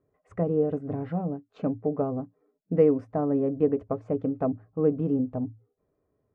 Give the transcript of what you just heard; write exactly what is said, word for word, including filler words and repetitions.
Скорее раздражала, чем пугала. Да и устала я бегать по всяким там лабиринтам.